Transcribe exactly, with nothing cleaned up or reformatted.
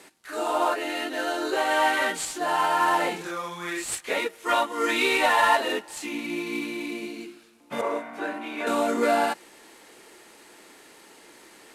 Caught in a landslide, no escape from reality. Open your eyes.